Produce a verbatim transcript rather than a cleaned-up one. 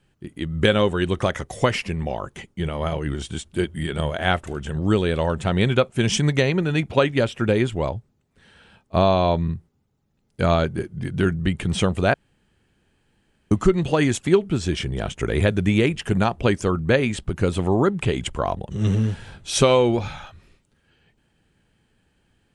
he bent over. He looked like a question mark, you know, how he was just, you know, afterwards and really had a hard time. He ended up finishing the game, and then he played yesterday as well. Um, uh, there'd be concern for that. Who couldn't play his field position yesterday. Had the D H, could not play third base because of a rib cage problem. Mm-hmm. So